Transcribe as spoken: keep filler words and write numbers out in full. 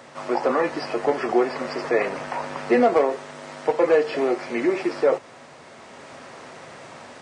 вы становитесь в таком же горестном состоянии. И наоборот, попадает человек смеющийся,